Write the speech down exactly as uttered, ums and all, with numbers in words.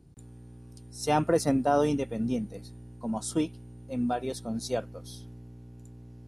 Se han presentado independientes, como Sweet, en varios conciertos.